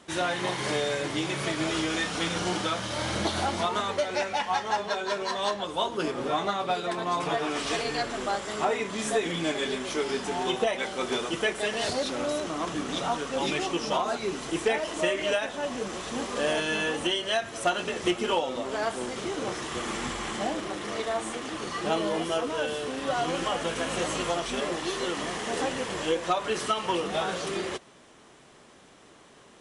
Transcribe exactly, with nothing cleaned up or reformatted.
Sezai'nin e, yeni filminin yönetmeni burada. Ana haberler, ana haberler onu almadı. Vallahi bu. Ana haberler onu almadan önce. Hayır, biz de ünlenelim, şöhreti İpek. yakalayalım. İpek seni. O meşgul şu an. Hayır. İpek, sevgiler. Ee, Zeynep, Sarı Bekiroğlu. Rahatsız ediyor mu? Yani onlar e, duyulmaz zaten sesini bana söylüyor mu? E, Kabri İstanbul.